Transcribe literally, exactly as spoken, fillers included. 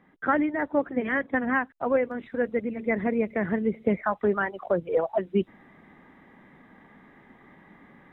خالی ناکۆکنیان تەنها ئەوەی مەشورەت دەبی لەگەر هەر یەکە هەر لیستێک هاوپەیمانی خۆی هەیە و حەزبی